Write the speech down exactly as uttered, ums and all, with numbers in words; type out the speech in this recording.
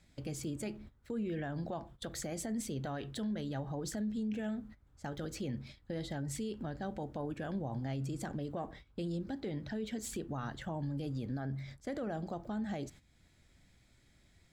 嘅事蹟，呼籲兩國續寫新時代中美友好新篇章。稍早前，佢嘅上司外交部部長王毅指責美國仍然不斷推出涉華錯誤嘅言論，使到兩國關係